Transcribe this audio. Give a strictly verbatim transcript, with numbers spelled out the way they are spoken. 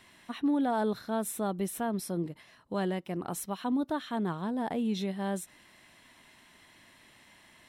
محمولة الخاصة بسامسونج، ولكن أصبح متاحا على أي جهاز